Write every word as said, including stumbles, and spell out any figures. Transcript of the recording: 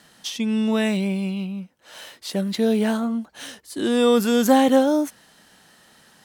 欣慰，像这样自由自在的